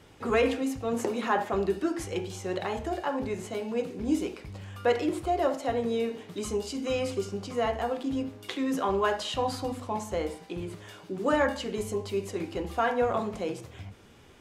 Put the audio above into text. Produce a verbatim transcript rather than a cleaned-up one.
Great response we had from the books episode. I thought I would do the same with music. But instead of telling you, listen to this, listen to that, I will give you clues on what chanson française is, where to listen to it so you can find your own taste,